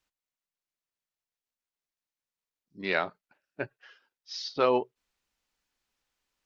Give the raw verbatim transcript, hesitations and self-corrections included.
Yeah. So